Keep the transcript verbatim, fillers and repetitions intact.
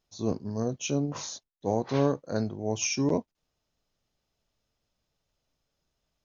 the merchant's daughter and was sure